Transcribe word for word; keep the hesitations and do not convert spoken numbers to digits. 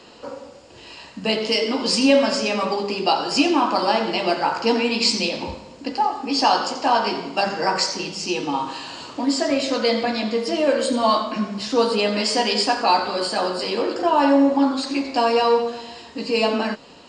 Bet, nu, ziema, ziema būtībā, ziemā par laimi nevar rakt, ja nu vienīgi sniegu. Bet tā, visādi citādi var rakstīt ziemā. Un es arī šodien paņemtu dzējoļus no šo ziemu, es arī sakārtoju savu dzējoļu krājumu manuskriptā jau, tie apmēram